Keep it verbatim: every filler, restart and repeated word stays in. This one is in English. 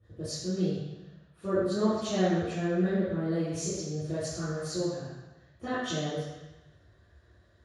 But for me, for it was not the chair in which I remembered my lady sitting the first time I saw her. That chair was